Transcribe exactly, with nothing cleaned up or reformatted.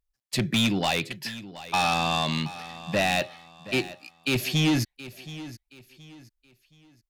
to be liked. To be liked. Um, that it, if he is, if he is, if he is, if he is,